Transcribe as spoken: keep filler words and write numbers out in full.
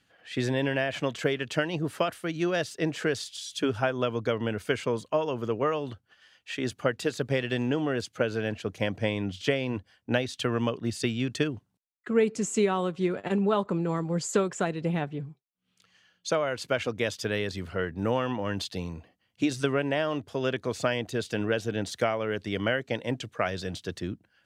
She's an international trade attorney who fought for U S interests to high-level government officials all over the world. She's participated in numerous presidential campaigns. Jane, nice to remotely see you too. Great to see all of you, and welcome, Norm. We're so excited to have you. So our special guest today, as you've heard, Norm Ornstein. He's the renowned political scientist and resident scholar at the American Enterprise Institute,